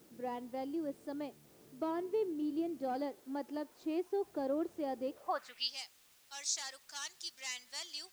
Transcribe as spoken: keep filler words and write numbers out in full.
brand value इस समय बानवे मिलियन डॉलर मतलब छह सौ करोड़ से अधिक हो चुकी है और शाहरुख खान की ब्रांड वैल्यू